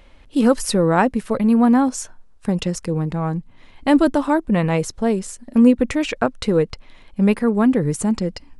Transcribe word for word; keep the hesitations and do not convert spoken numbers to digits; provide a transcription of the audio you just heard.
He hopes to arrive before anyone else, Francesca went on, and put the harp in a nice place, and lead Patricia up to it, and make her wonder who sent it.